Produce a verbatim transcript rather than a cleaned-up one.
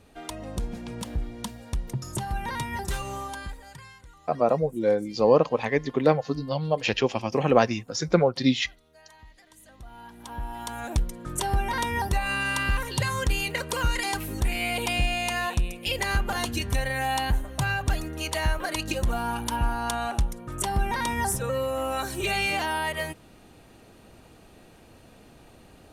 اما رموا ال- الزوارق والحاجات دي كلها المفروض ان هم مش هتشوفها فهتروح اللي بعديها، بس انت ما قلتليش.